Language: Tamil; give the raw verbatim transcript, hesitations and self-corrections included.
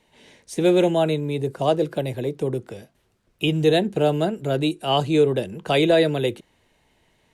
சிவபெருமானின் மீது காதல் கணைகளை தொடுக்க இந்திரன், பிரமன், ரதி ஆகியோருடன் கைலாய மலைக்கு